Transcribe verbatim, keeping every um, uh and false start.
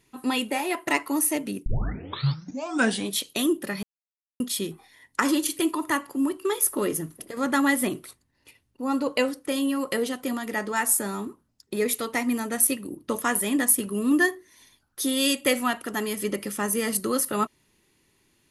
uma ideia pré-concebida. Quando a gente entra, a gente tem contato com muito mais coisa. Eu vou dar um exemplo. Quando eu tenho, eu já tenho uma graduação e eu estou terminando a segunda, estou fazendo a segunda, que teve uma época da minha vida que eu fazia as duas, foi uma